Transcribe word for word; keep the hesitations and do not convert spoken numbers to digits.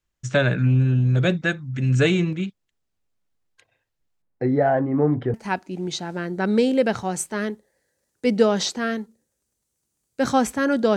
استنى، النبات ده بنزين بيه؟ یعنی ممکن. تبدیل می شوند و میل به خواستن، به داشتن، به خواستن و داشتن